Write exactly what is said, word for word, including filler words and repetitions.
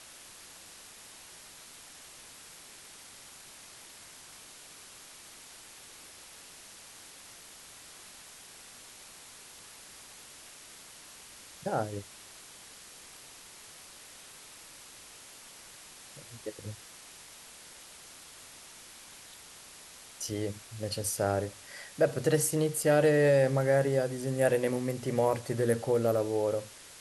Dai, incredibile. Sì, necessario. Beh, potresti iniziare magari a disegnare nei momenti morti delle call a lavoro.